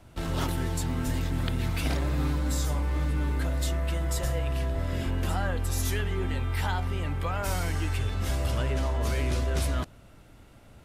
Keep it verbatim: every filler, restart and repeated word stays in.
Distribute and copy and burn. You can play it on radio, there's no